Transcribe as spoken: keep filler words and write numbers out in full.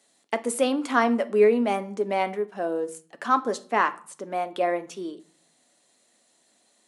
At the same time that weary men demand repose, accomplished facts demand guarantee.